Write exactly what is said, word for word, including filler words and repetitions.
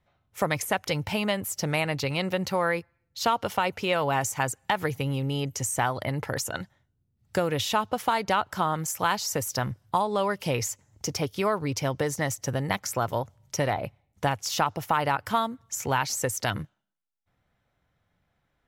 From accepting payments to managing inventory, Shopify P O S has everything you need to sell in person. Go to shopify.com slash system, all lowercase, to take your retail business to the next level today. That's shopify.com slash system.